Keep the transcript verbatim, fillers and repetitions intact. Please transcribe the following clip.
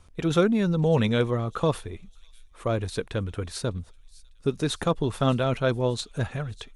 It was only in the morning over our coffee, Friday, September twenty-seventh, that this couple found out I was a heretic.